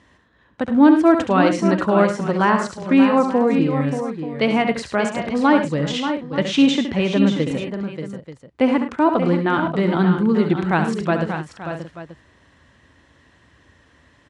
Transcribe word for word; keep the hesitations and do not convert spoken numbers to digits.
But once or twice in the course of the last three or four years, they had expressed a polite wish that she should pay them a visit. They had probably not been unduly depressed by the